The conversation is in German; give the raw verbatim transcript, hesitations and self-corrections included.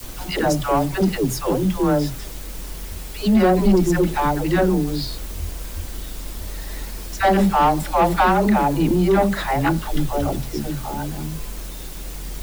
ihr das Dorf mit Hitze und Durst. Wie werden wir diese Plage wieder los? Seine Vorfahren gaben ihm jedoch keine Antwort auf diese Frage.